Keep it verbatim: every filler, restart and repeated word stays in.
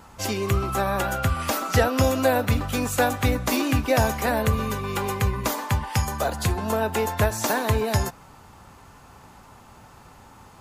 Cinta yang nona bikin sampai tiga kali, percuma beta sayang.